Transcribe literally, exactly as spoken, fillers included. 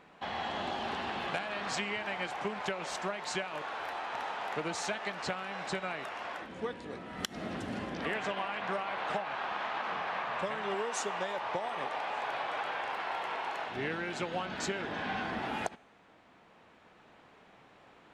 That ends the inning as Punto strikes out for the second time tonight. Quickly. Here's a line drive caught. Tony La Russa may have bought it. Here is a one two.